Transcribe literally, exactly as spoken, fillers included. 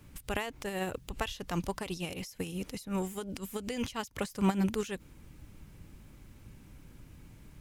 вперед, по-перше, там по кар'єрі своїй. Тобто в, в один час просто в мене дуже